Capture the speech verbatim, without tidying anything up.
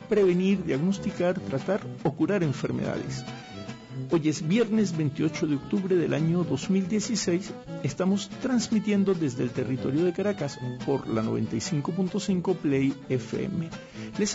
prevenir, diagnosticar, tratar o curar enfermedades. Hoy es viernes veintiocho de octubre del año dos mil dieciséis. Estamos transmitiendo desde el territorio de Caracas por la noventa y cinco punto cinco Play F M. Les